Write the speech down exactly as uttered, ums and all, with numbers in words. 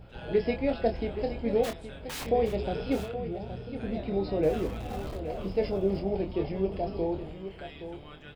Le sécure jusqu'à ce qu'il est presque plus long. Bon, il reste un petit rouleau qui monte sur l'œil, qui sèche en deux jours et qui dure, casse